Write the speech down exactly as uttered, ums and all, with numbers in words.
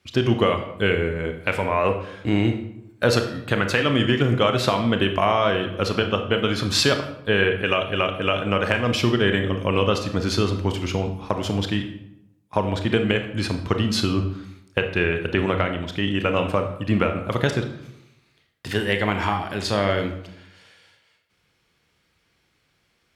det du gør øh, er for meget. Mm. Altså, kan man tale om, at I virkeligheden gør det samme, men det er bare, øh, altså, hvem der, hvem der ligesom ser, øh, eller, eller, eller når det handler om sugar dating og, og noget, der er stigmatiseret som prostitution, har du så måske, har du måske den med, ligesom på din side, at, øh, at det hun har gang i måske i et eller andet omfang i din verden er forkasteligt? Det ved jeg ikke, om man har. Altså,